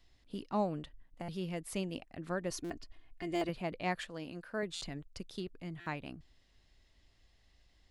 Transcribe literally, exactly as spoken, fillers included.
He owned that he had seen the advertisement and that it had actually encouraged him to keep in hiding.